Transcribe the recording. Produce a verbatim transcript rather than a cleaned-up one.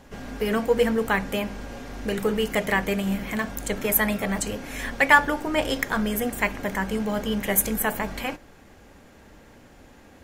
पेड़ों को भी हम लोग काटते हैं, बिल्कुल भी कतराते नहीं है, है ना, जबकि ऐसा नहीं करना चाहिए। बट आप लोगों को मैं एक अमेजिंग फैक्ट बताती हूँ, बहुत ही इंटरेस्टिंग सा फैक्ट है।